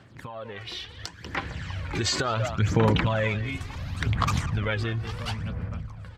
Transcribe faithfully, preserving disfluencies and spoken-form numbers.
Varnish the stuff before applying the resin.